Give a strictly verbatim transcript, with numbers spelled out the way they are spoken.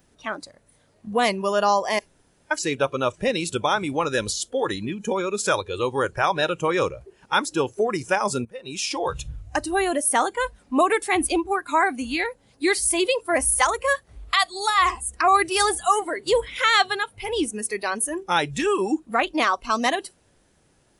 Counter. When will it all end? I've saved up enough pennies to buy me one of them sporty new Toyota Celicas over at Palmetto Toyota. I'm still forty thousand pennies short. A Toyota Celica? Motor Trend's Import Car of the Year? You're saving for a Celica? At last! Our deal is over. You have enough pennies, Mister Johnson. I do? Right now, Palmetto